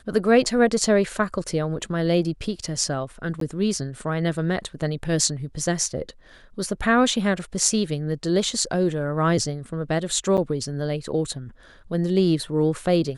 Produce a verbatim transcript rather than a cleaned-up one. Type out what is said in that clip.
But the great hereditary faculty on which my lady piqued herself, and with reason, for I never met with any person who possessed it, was the power she had of perceiving the delicious odour arising from a bed of strawberries in the late autumn, when the leaves were all fading,